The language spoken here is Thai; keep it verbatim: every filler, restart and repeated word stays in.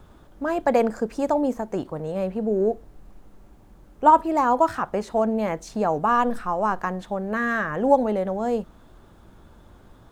ไม่ประเด็นคือพี่ต้องมีสติกว่านี้ไงพี่บุ๊กรอบที่แล้วก็ขับไปชนเนี่ยเฉี่ยวบ้านเขาอ่ะกันชนหน้าล่วงไปเลยนะเว้ย